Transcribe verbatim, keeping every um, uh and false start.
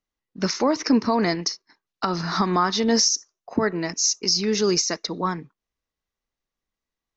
The fourth component of homogeneous coordinates is usually set to one.